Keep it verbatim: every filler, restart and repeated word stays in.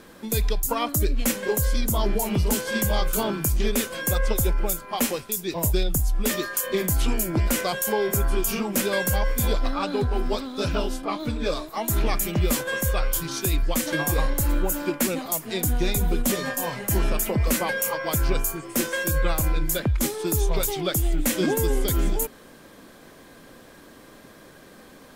make a profit. Don't see my ones, don't see my guns. Get it? Now tell your friends, Papa hit it, uh. then split it in two. As I flow with the Junior Mafia, I don't know what the hell's stopping ya. I'm clocking ya, Versace shade watching ya. Once the grin, I'm in game again. Uh. First I talk about how I dress this, this and diamond necklaces, stretch Lexus is the sexy.